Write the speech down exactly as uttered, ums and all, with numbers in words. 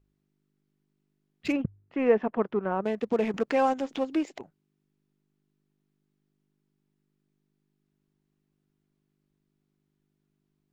Sí, sí, desafortunadamente. Por ejemplo, ¿qué bandas tú has visto?